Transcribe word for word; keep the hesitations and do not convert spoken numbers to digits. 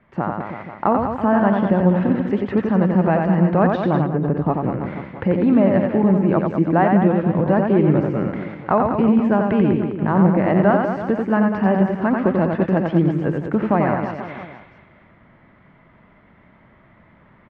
Auch zahlreiche der rund fünfzig Twitter-Mitarbeiter in Deutschland sind betroffen. Per E-Mail erfuhren sie, ob sie bleiben dürfen oder gehen müssen. Auch Elisa B., Name geändert, bislang Teil des Frankfurter Twitter-Teams, ist gefeuert.